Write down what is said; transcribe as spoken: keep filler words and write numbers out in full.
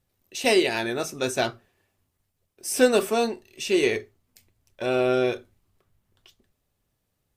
Şey yani nasıl desem sınıfın şeyi e,